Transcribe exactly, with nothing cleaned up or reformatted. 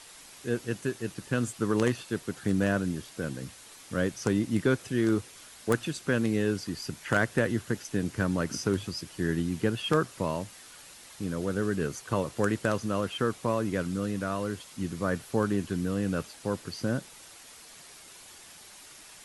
it, it, it depends the relationship between that and your spending, right? So you, you go through what your spending is, you subtract out your fixed income like Social Security, you get a shortfall, you know, whatever it is, call it forty thousand dollars shortfall, you got a million dollars, you divide forty into a million, that's four percent.